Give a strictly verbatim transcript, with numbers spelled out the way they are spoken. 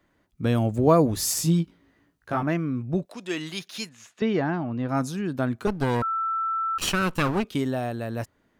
Bien, on voit aussi quand même beaucoup de liquidité. Hein? On est rendu dans le cas de Berkshire Hathaway, qui est la, la, la